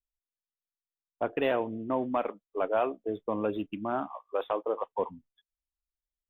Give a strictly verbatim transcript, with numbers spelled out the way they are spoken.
Va crear un nou marc legal des d'on legitimar les altres reformes.